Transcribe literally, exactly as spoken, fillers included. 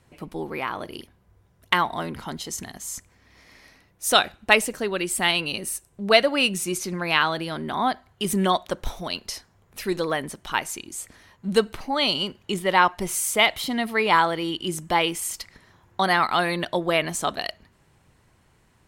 reality, our own consciousness. So basically what he's saying is whether we exist in reality or not is not the point through the lens of Pisces. The point is that our perception of reality is based on our own awareness of it.